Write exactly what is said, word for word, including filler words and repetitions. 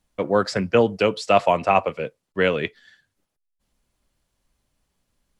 it works and build dope stuff on top of it, really.